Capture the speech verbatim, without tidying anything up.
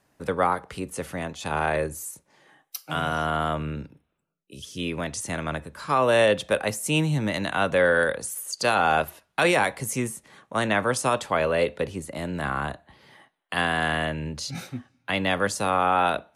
the Rock Pizza franchise. Um, he went to Santa Monica College, but I've seen him in other stuff. Oh, yeah, because he's, well, I never saw Twilight, but he's in that. And I never saw